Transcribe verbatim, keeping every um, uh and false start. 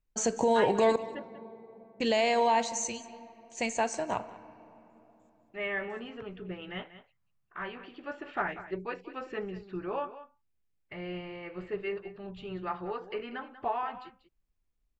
Nossa, com o Aí, gorgonzola filé eu acho assim sensacional. né, harmoniza muito bem, né? Aí o que que você faz? Depois que você misturou, é, você vê o pontinho do arroz, ele não pode